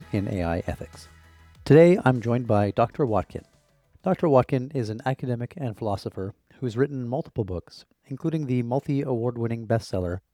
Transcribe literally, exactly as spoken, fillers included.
in A I ethics. Today, I'm joined by Doctor Watkin. Doctor Watkin is an academic and philosopher who has written multiple books, including the multi-award-winning bestseller,